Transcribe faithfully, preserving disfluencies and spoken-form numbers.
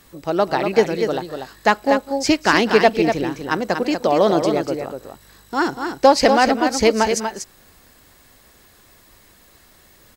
भल गाड़ीटे धरी गला ताको से काई केटा पिनथिला आमे ताको टी तळ नजिया करतो हां तो से माने